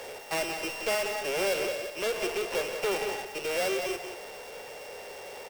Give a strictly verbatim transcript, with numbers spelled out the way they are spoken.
and it stands for not to be conformed to the reality